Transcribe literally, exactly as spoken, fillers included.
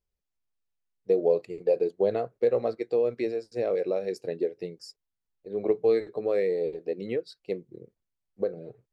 The Walking Dead es buena, pero más que todo empieces a ver la de Stranger Things. Es un grupo de, como de, de niños que, bueno,